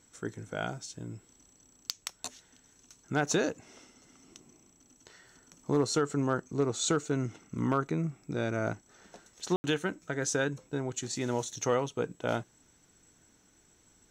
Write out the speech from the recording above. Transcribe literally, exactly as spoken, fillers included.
freaking fast. And, and that's it. A little surfing, mer little surfing merkin that uh, it's a little different, like I said, than what you see in the most tutorials, but uh,